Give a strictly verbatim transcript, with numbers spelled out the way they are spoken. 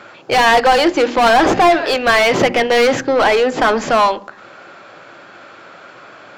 Yeah, I got used before. Last time in my secondary school, I used Samsung.